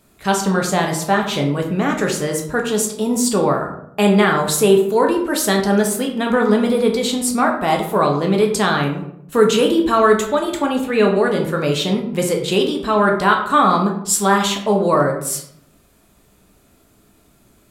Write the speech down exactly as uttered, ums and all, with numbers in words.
Customer satisfaction with mattresses purchased in-store. And now save forty percent on the Sleep Number limited edition smart bed for a limited time. For J D Power twenty twenty-three award information, visit j d power dot com slash awards.